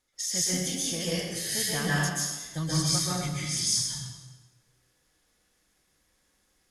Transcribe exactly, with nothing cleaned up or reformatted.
Cette étiquette fait date dans l'histoire du cubisme.